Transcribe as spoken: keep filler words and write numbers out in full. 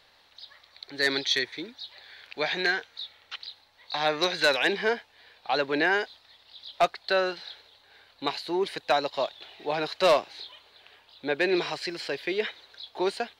زي ما انتم شايفين، واحنا هنحذر عنها على بناء اكتر محصول في التعليقات، وهنختار ما بين المحاصيل الصيفية كوسة